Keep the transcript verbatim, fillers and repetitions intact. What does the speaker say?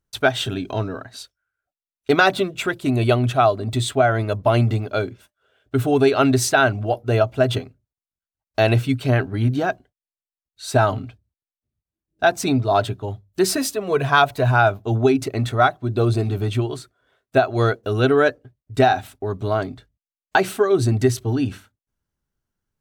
especially onerous. Imagine tricking a young child into swearing a binding oath before they understand what they are pledging. And if you can't read yet? Sound. That seemed logical. The system would have to have a way to interact with those individuals that were illiterate, deaf, or blind. I froze in disbelief.